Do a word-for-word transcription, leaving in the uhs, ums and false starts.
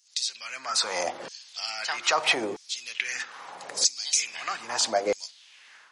ဒီဇင်ဘာထဲမှာဆိုရင်အာဒီကြောက်ဖြူဂျင်းတဲ့တွဲစီမံကိန်းပေါ့နော်ဒီနေ့စီမံကိန်း